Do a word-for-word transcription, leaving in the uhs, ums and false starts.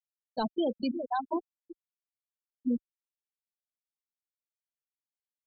काफी अच्छी थी आपको।